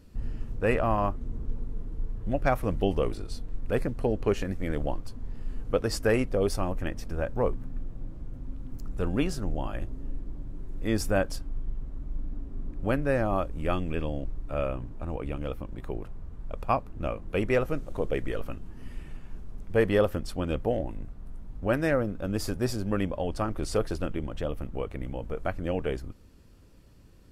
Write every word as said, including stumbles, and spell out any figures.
They are more powerful than bulldozers. They can pull, push anything they want, but they stay docile, connected to that rope. The reason why is that when they are young little, um, I don't know what a young elephant would be called. A pup? No. Baby elephant? I call it baby elephant. Baby elephants, when they're born, when they're in, and this is this is really old time because circuses don't do much elephant work anymore, but back in the old days,